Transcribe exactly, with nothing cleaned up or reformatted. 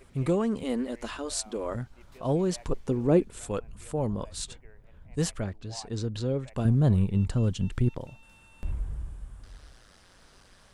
Going in at the house door, always put the right foot foremost. This practice is observed by many intelligent people.